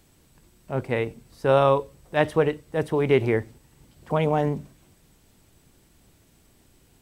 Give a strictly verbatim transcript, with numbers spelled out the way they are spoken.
Okay, so that's what it that's what we did here. twenty-one